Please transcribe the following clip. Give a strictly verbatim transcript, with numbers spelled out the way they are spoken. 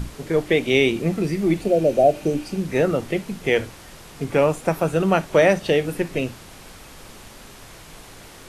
Porque eu peguei. Inclusive o Witcher é legal porque ele te engana o tempo inteiro. Então você tá fazendo uma quest, aí você pensa,